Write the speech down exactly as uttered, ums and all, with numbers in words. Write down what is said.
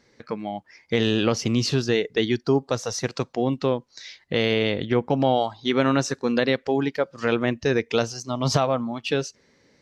como el, los inicios de, de YouTube hasta cierto punto. Eh, yo como iba en una secundaria pública, pues realmente de clases no nos daban muchas.